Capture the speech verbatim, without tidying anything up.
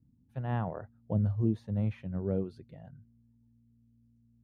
an hour when the hallucination arose again.